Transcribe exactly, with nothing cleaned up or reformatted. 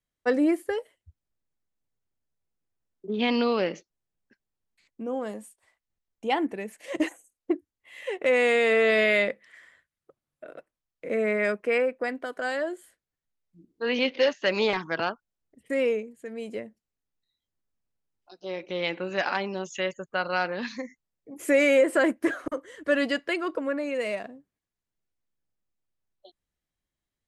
¿Cuál dijiste? Dije nubes. Nubes. Diantres. eh, eh, ok, cuenta otra vez. Tú dijiste semillas, ¿verdad? Sí, semilla. Ok, ok, entonces, ay, no sé, esto está raro. Sí, exacto. Pero yo tengo como una idea.